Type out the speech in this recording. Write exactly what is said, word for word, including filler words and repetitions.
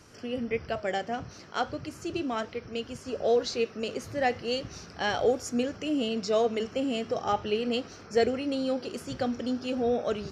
Three hundred का पड़ा था। आपको किसी भी मार्केट में किसी और शेप में इस तरह के ओट्स मिलते हैं, जौ मिलते हैं तो आप ले लें। ज़रूरी नहीं हो कि इसी कंपनी के हों और